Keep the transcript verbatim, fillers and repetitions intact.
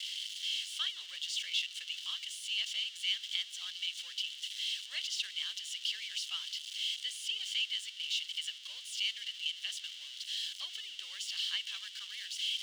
Final registration for the August C F A exam ends on May fourteenth. Register now to secure your spot. The C F A designation is a gold standard in the investment world, opening doors to high-powered careers